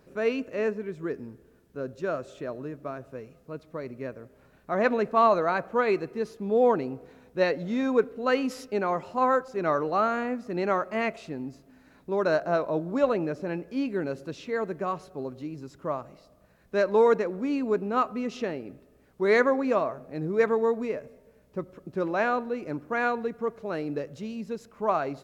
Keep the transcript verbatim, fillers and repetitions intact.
Faith, as it is written, the just shall live by faith. Let's pray together. Our Heavenly Father, I pray that this morning that you would place in our hearts, in our lives, and in our actions, Lord, a, a willingness and an eagerness to share the gospel of Jesus Christ. That, Lord, that we would not be ashamed, wherever we are and whoever we're with, to, to loudly and proudly proclaim that Jesus Christ